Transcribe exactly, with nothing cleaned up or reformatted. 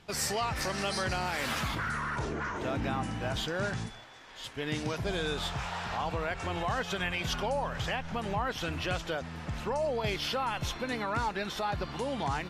The slot from number nine. Dug out Boeser. Spinning with it is Oliver Ekman-Larsson, and he scores. Ekman-Larsson, just a throwaway shot spinning around inside the blue line.